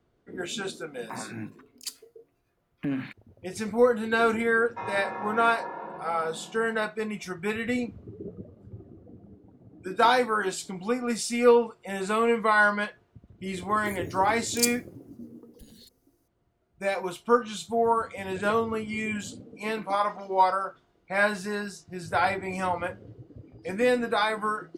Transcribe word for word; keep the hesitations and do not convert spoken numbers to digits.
your system is. It's important to note here that we're not uh, stirring up any turbidity. The diver is completely sealed in his own environment. He's wearing a dry suit that was purchased for and is only used in potable water, has his, his diving helmet. And then the diver